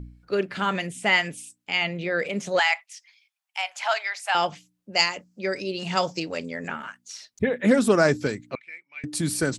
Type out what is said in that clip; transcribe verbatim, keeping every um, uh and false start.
good common sense and your intellect and tell yourself that you're eating healthy when you're not. Here, here's what I think. Okay, my two cents.